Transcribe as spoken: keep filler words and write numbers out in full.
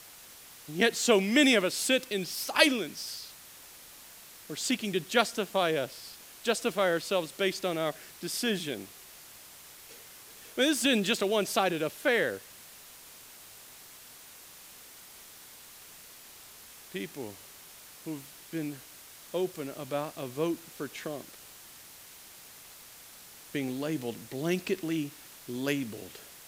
And yet so many of us sit in silence. We're seeking to justify us, justify ourselves based on our decision. But this isn't just a one-sided affair. People who've been open about a vote for Trump being labeled, blanketly labeled